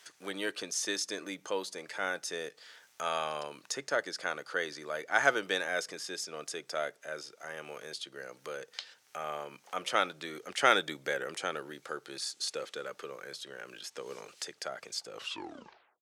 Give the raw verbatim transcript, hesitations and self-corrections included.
when you're consistently posting content, um, TikTok is kind of crazy. Like, I haven't been as consistent on TikTok as I am on Instagram, but um, I'm trying to do I'm trying to do better. I'm trying to repurpose stuff that I put on Instagram and just throw it on TikTok and stuff. So